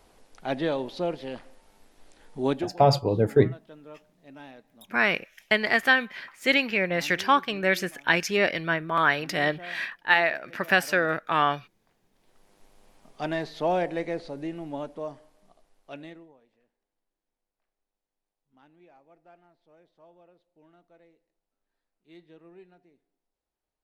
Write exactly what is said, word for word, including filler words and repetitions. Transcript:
It's possible. They're free. Right. And as I'm sitting here and as you're talking, there's this idea in my mind, and I, Professor uh,